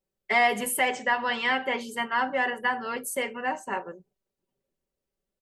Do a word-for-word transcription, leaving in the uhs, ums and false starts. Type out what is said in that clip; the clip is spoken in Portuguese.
É de sete da manhã até as dezenove horas da noite, segunda a sábado.